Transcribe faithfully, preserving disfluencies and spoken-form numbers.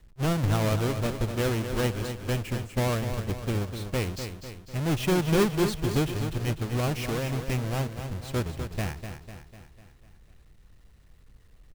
None, however, but the very bravest ventured far into the clear of space, and they showed no disposition to make a rush or anything like a concerted attack.